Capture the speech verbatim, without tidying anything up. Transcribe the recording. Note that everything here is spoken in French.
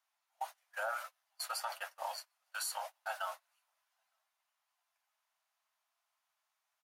Route des Plages, soixante-quatorze, deux cents Allain.